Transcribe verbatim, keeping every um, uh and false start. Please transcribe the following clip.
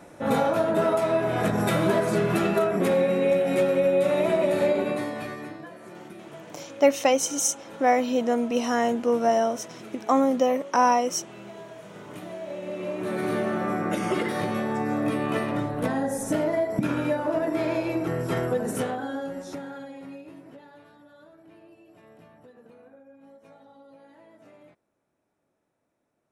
Their faces were hidden behind blue veils, with only their eyes.